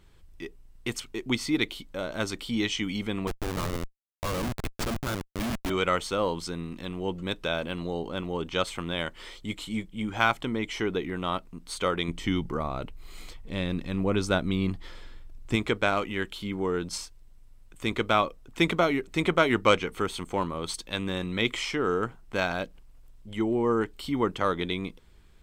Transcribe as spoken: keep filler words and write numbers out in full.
it, it's it, we see it a key, uh, as a key issue even within our, our own. Sometimes we do it ourselves, and, and we'll admit that, and we'll and we'll adjust from there. You you you have to make sure that you're not starting too broad, and and what does that mean? Think about your keywords. Think about think about your think about your budget first and foremost, and then make sure that your keyword targeting